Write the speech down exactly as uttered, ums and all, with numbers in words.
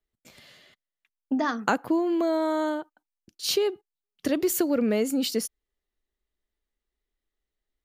Da. Acum, ce trebuie să urmezi niște